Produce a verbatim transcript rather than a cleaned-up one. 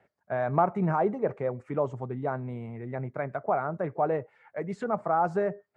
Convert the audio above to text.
eh, Martin Heidegger, che è un filosofo degli anni, degli anni trenta quaranta, il quale eh, disse una frase